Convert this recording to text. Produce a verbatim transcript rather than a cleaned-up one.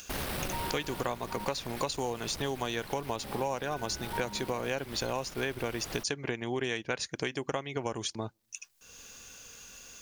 Toidukraam hakkab kasvama kasvuhoones Neumaier kolmas polaarjaamas ning peaks juba järgmise aasta veebruarist detsembrini uurijaid värske toidukraamiga varustama.